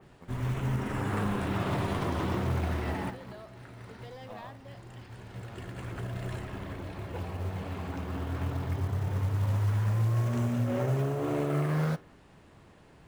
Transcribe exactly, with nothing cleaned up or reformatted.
Bella grande.